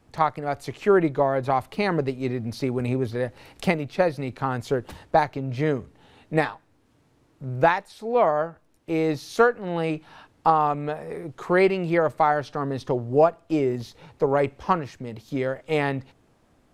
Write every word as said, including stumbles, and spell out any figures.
talking about security guards off camera that you didn't see when he was at a Kenny Chesney concert back in June. Now, that slur is certainly um, creating here a firestorm as to what is the right punishment here. And